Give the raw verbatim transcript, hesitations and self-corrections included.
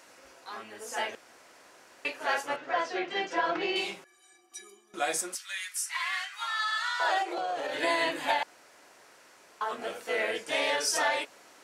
On the second class, my professor did tell me two license plates and one wooden head. On the third day of psych,